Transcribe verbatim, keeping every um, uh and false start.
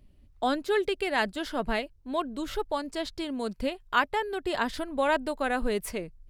অঞ্চলটিকে রাজ্যসভায় মোট দুশো পঞ্চাশটির মধ্যে আটান্নটি আসন বরাদ্দ করা হয়েছে।